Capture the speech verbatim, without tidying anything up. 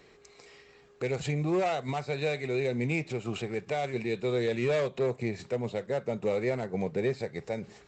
Pero sin duda, más allá de que lo diga el ministro, su secretario, el director de Vialidad o todos que estamos acá, tanto Adriana como Teresa, que están